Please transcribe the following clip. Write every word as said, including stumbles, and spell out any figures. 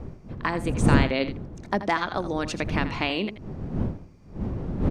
as excited about a launch of a campaign